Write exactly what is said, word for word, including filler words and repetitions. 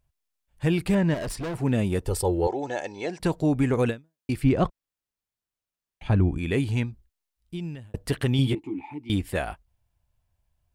هل كان أسلافنا يتصورون أن يلتقوا بالعلماء في أقرب يرحلوا إليهم؟ إنها التقنية الحديثة.